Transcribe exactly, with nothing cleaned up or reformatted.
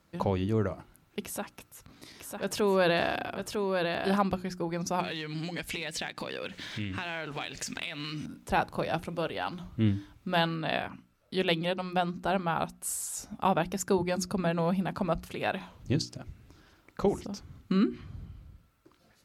kojor då. Exakt. Exakt. Jag tror det, jag tror det, i Hambarsjöskogen så har det ju många fler trädkojor. Mm. Här har det varit liksom en trädkoja från början. Mm. Men eh, ju längre de väntar med att avverka skogen så kommer det nog hinna komma upp fler. Just det. Coolt. Mm.